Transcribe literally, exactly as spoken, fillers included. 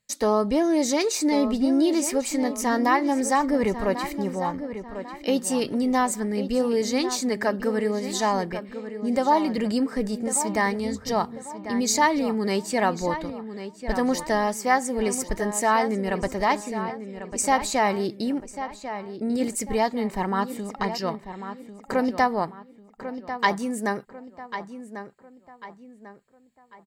что белые женщины объединились в общенациональном заговоре против него. Эти неназванные белые женщины, как говорилось в жалобе, не давали другим ходить на свидания с Джо и мешали ему найти работу, потому что связывались с потенциальными работодателями и сообщали им нелицеприятную информацию о Джо. Кроме того, один знак...